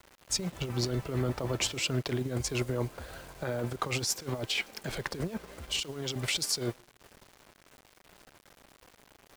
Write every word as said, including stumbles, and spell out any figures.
żeby zaimplementować sztuczną inteligencję, żeby ją e, wykorzystywać efektywnie, szczególnie żeby wszyscy